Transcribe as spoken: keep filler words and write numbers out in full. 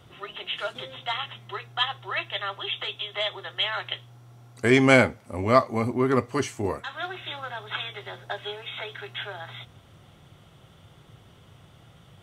reconstructed stacks brick by brick, and I wish they'd do that with America. Amen. And we're, we're going to push for it. I really feel that I was handed a, a very sacred trust.